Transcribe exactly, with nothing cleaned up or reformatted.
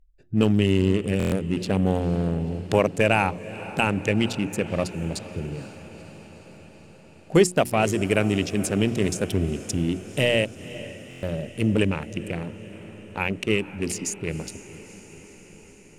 Non mi, ehm, diciamo, porterà tante amicizie, però se me lo sottolinea. Questa fase di grandi licenziamenti negli Stati Uniti è eh, emblematica anche del sistema.